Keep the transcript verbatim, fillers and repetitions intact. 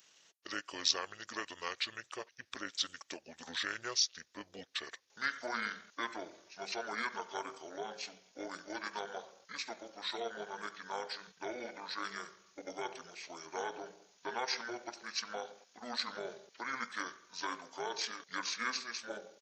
rekao je zamjenik gradonačelnika i predsjednik tog udruženja Stipe Bučar. Mi koji, eto, smo samo jedna karika u lancu ovim godinama, isto pokušavamo na neki način da ovo udruženje obogatimo svojim radom, da našim obrtnicima pružimo prilike za edukacije, jer svjesni smo